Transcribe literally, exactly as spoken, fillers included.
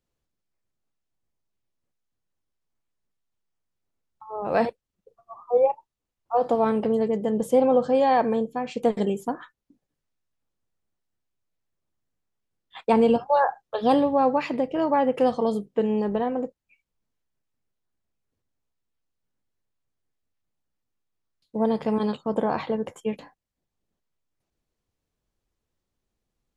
اه هي الملوخية. اه طبعا جميلة جدا، بس هي الملوخية ما ينفعش تغلي صح؟ يعني اللي هو غلوة واحدة كده وبعد كده خلاص بن... بنعمل. وانا كمان الخضرة احلى بكتير.